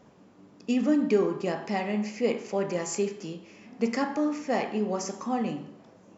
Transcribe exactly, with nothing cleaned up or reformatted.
even though their parent feared for their safety the couple felt it was a calling